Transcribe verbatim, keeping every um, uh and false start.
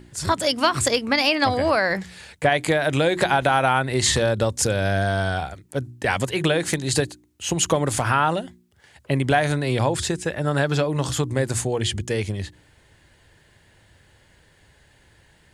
Schat, ik wacht. Ik ben een en al okay. hoor. Kijk, uh, het leuke daaraan is uh, dat... Uh, het, ja, wat ik leuk vind is dat soms komen er verhalen... en die blijven dan in je hoofd zitten... en dan hebben ze ook nog een soort metaforische betekenis.